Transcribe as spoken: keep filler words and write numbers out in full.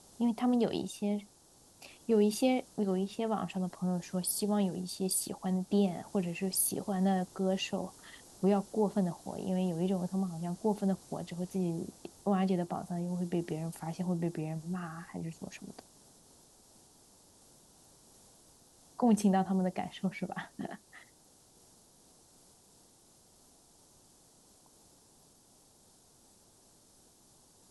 因为他们有一些。有一些有一些网上的朋友说，希望有一些喜欢的店或者是喜欢的歌手，不要过分的火，因为有一种他们好像过分的火之后，自己挖掘的宝藏又会被别人发现，会被别人骂还是说什么的，共情到他们的感受是吧？